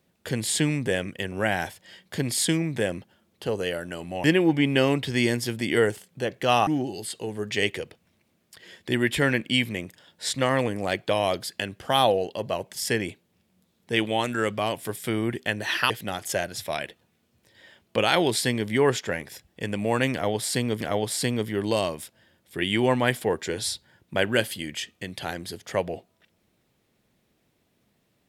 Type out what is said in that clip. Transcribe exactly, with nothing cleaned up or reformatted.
consume them in wrath, consume them till they are no more. Then it will be known to the ends of the earth that God rules over Jacob. They return at evening, snarling like dogs, and prowl about the city. They wander about for food, and howl if not satisfied. But I will sing of your strength. In the morning I will sing of I will sing of your love, for you are my fortress, my refuge in times of trouble.